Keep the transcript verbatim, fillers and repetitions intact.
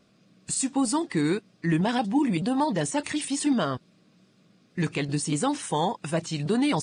Supposons que le marabout lui demande un sacrifice humain. Lequel de ses enfants va-t-il donner en